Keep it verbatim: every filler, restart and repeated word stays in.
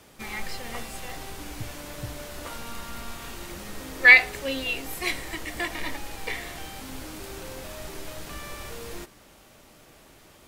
My extra headset. Rhett, please.